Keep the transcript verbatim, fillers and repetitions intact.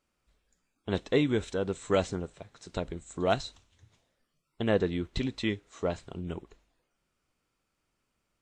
and at A we have to add a Fresnel effect, so type in Fres, and add a utility Fresnel node.